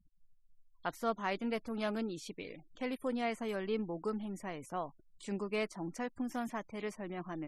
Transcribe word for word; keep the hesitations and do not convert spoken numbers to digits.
앞서 바이든 대통령은 이십일 캘리포니아에서 열린 모금 행사에서 중국의 정찰풍선 사태를 설명하며